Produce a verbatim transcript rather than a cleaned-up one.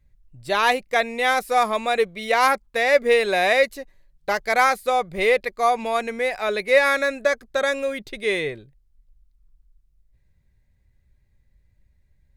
जाहि कन्यासँ हमर बियाह तय भेल अछि तकरासँ भेँट कऽ मनमे अलगे आनन्दक तरंग उठि गेल।